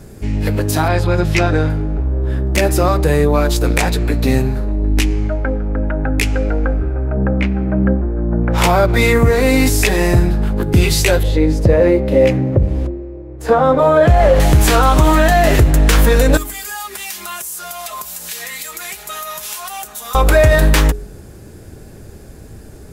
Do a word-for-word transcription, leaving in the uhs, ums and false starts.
Hypnotized with a flutter, dance all day, watch the magic begin. Heartbeat racing with each step she's taking. Time away, time away, feeling the rhythm in my soul. Yeah, you make my heart pump.